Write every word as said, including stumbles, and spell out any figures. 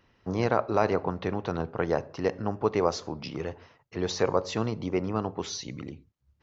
maniera l'aria contenuta nel proiettile non poteva sfuggire e le osservazioni divenivano possibili.